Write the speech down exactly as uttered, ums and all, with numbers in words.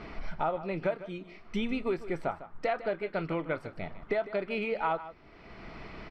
आप अपने घर की टीवी को इसके साथ टैप करके कंट्रोल कर सकते हैं। टैप करके ही आप